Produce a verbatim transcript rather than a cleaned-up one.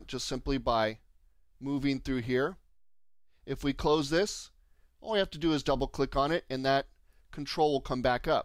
just simply by moving through here. If we close this, all we have to do is double click on it and that control will come back up.